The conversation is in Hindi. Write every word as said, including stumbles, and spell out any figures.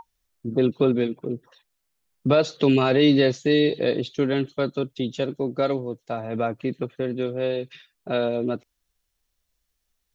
बिल्कुल बिल्कुल। बस तुम्हारे ही जैसे स्टूडेंट पर तो टीचर को गर्व होता है, बाकी तो फिर जो है अ,